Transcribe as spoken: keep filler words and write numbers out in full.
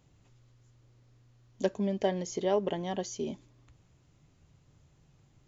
документальный сериал броня россии